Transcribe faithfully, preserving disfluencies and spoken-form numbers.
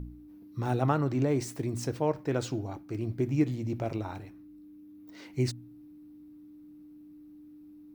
Ma la mano di lei strinse forte la sua per impedirgli di parlare. E